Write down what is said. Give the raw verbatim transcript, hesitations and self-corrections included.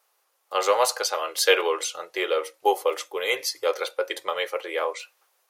Els homes caçaven cérvols, antílops, búfals, conills i altres petits mamífers i aus.